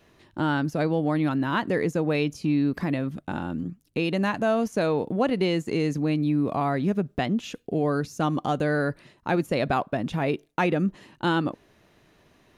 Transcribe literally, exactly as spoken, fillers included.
Um, so I will warn you on that. There is a way to kind of um, aid in that though. So what it is, is when you are, you have a bench or some other, I would say about bench height item, um,